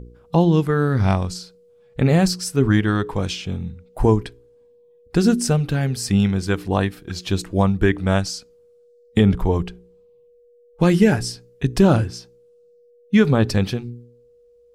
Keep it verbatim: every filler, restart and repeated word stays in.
all over her house and asks the reader a question, quote, "Does it sometimes seem as if life is just one big mess?" End quote. Why, yes, it does. You have my attention.